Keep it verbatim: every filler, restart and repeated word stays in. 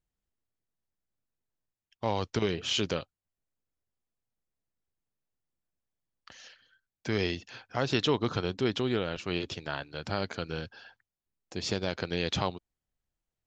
哦，对，是的。对，而且这首歌可能对周杰伦来说也挺难的，他可能对现在可能也唱不。